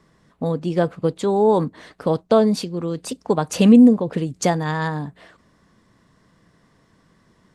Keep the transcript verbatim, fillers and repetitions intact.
어, 네가 그거 좀, 그 어떤 식으로 찍고 막 재밌는 거 글 있잖아.